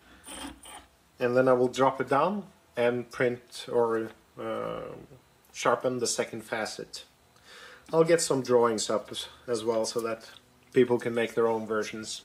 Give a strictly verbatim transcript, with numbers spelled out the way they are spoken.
And then I will drop it down and print or uh, sharpen the second facet. I'll get some drawings up as well so that people can make their own versions.